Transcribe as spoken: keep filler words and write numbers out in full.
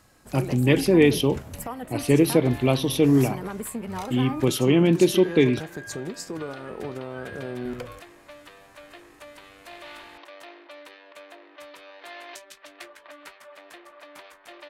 atenderse de eso, hacer ese reemplazo celular. Y pues obviamente eso te...